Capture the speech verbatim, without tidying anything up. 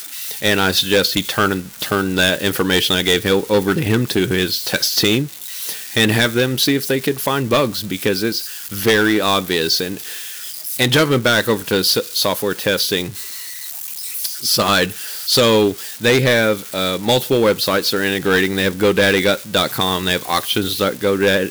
And I suggest he turn, turn that information I gave him over to him to his test team and have them see if they could find bugs, because it's very obvious. And and jumping back over to the software testing side, so they have uh, multiple websites they're integrating. They have GoDaddy dot com, they have auctions dot go